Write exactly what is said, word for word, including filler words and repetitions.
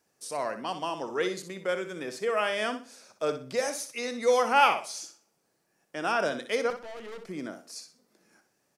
Sorry, my mama raised me better than this. Here I am, a guest in your house, and I done ate up all your peanuts.